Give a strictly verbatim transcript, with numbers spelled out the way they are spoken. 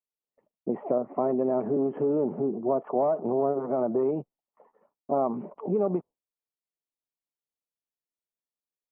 They start finding out who's who and who, what's what and where they're going to be. Um, you know,